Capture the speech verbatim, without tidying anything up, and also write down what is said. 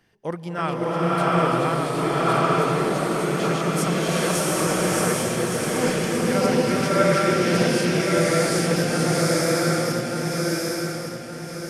Oryginalny.